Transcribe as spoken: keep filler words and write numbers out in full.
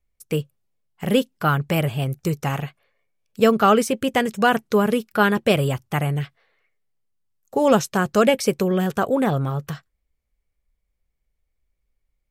rikkaan perheen tytär, jonka olisi pitänyt varttua rikkaana perijättärenä. Kuulostaa todeksi tulleelta unelmalta.